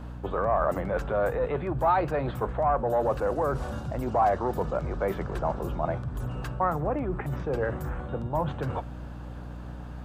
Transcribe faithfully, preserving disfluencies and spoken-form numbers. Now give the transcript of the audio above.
there are. I mean, that uh, if you buy things for far below what they're worth and you buy a group of them, you basically don't lose money. Warren, what do you consider the most important